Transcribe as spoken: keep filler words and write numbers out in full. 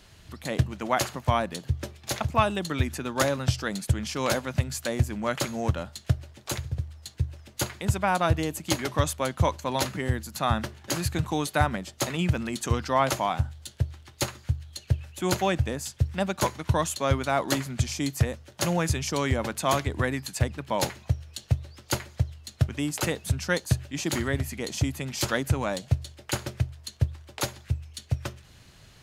lubricated with the wax provided. Apply liberally to the rail and strings to ensure everything stays in working order. It's a bad idea to keep your crossbow cocked for long periods of time, as this can cause damage and even lead to a dry fire. To avoid this, never cock the crossbow without reason to shoot it, and always ensure you have a target ready to take the bolt. With these tips and tricks, you should be ready to get shooting straight away.